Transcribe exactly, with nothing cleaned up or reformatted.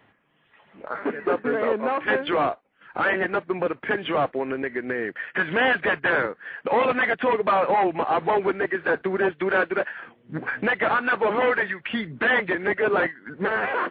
I ain't hit nothing but a nothing? pin drop. I ain't hit nothing but a pin drop on the nigga name. His man's got down. All the nigga talk about, oh, my, I run with niggas that do this, do that, do that. Nigga, I never heard of you keep banging, nigga. Like, man.